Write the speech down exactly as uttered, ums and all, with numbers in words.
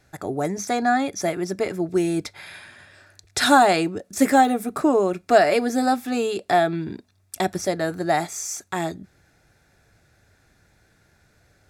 like a Wednesday night, so it was a bit of a weird time to kind of record, but it was a lovely um, episode nonetheless, and